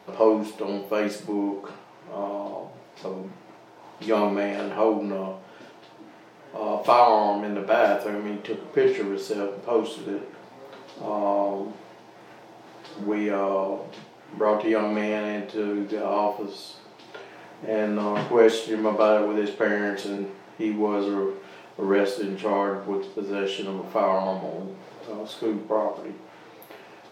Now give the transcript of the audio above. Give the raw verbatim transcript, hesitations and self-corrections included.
post on Facebook, uh, a young man holding a, a firearm in the bathroom. He took a picture of himself and posted it. Um, we uh, brought the young man into the office and uh, questioned him about it with his parents, and he was uh, arrested and charged with possession of a firearm on uh, school property.